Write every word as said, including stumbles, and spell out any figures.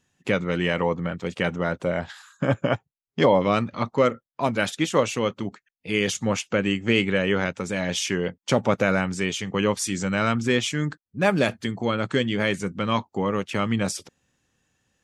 kedveli-e Rodmant, vagy kedvelte. Jól van, akkor Andrást kisorsoltuk, és most pedig végre jöhet az első csapatelemzésünk, vagy off-season elemzésünk. Nem lettünk volna könnyű helyzetben akkor, hogyha a Minnesota